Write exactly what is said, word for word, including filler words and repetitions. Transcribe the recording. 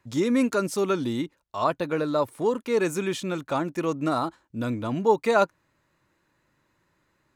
Gaming ಕನ್ಸೋಲಲ್ಲಿ ಆಟಗಳೆಲ್ಲ four K ರೆಸಲ್ಯೂಷನ್ನಲ್ಲ್ ಕಾಣ್ತಿರೋದ್ನ ನಂಗ್ ನಂಬೋಕೆ ಆಗ್ತಿಲ್ಲ.